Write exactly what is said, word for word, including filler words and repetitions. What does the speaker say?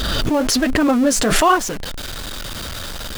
What's become of Mister Fawcett?